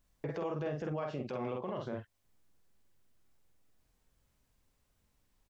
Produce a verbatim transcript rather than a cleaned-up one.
Actor Denzel Washington, ¿lo conoce?